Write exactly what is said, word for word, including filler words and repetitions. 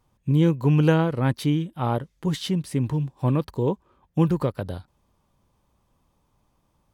ᱱᱤᱭᱟᱹ ᱜᱩᱢᱚᱞᱟ, ᱨᱟᱸᱪᱤ ᱟᱨ ᱯᱩᱪᱷᱤᱢ ᱥᱤᱝᱵᱷᱩᱢ ᱦᱚᱱᱚᱛ ᱠᱚ ᱩᱰᱩᱠ ᱟᱠᱟᱫᱟ ᱾